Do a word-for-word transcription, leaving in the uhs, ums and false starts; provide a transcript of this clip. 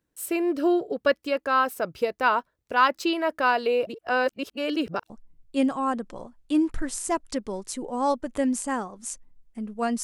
Sindhu उपत्यका सभ्यता प्राचीनकाले inaudible, imperceptible to all but themselves, and once